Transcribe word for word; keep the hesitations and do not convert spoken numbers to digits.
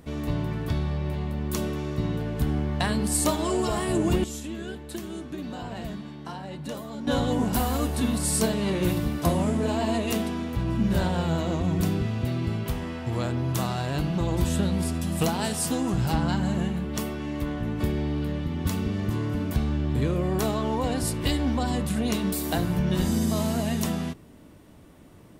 And so I wish you to be mine. I don't know how to say alright now, when my emotions fly so high. You're always in my dreams and in my